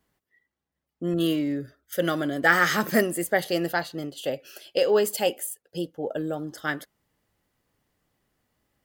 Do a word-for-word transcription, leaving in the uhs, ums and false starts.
new phenomenon that happens, especially in the fashion industry. It always takes people a long time to